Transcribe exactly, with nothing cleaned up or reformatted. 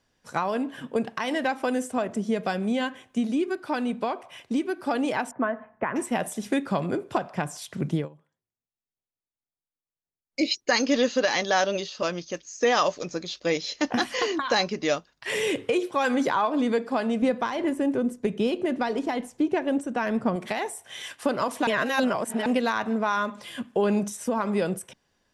Frauen und eine davon ist heute hier bei mir, die liebe Conny Bock. Liebe Conny, erstmal ganz herzlich willkommen im Podcast-Studio. Ich danke dir für die Einladung. Ich freue mich jetzt sehr auf unser Gespräch. Danke dir. Ich freue mich auch, liebe Conny. Wir beide sind uns begegnet, weil ich als Speakerin zu deinem Kongress von Offline aus eingeladen war und so haben wir uns